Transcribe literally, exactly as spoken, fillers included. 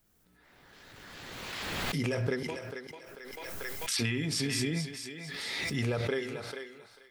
Y la pregunta. Sí, sí, sí. Y la pregunta.